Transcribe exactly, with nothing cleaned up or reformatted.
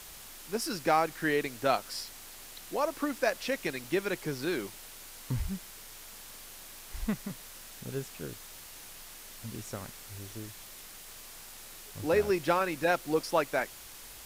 This is God creating ducks. Waterproof that chicken and give it a kazoo. That is true. Maybe so. Lately, Johnny Depp looks like that